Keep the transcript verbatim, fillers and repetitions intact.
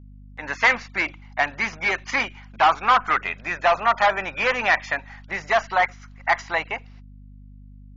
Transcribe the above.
in the same speed, and this gear three does not rotate. This does not have any gearing action. This just like acts like a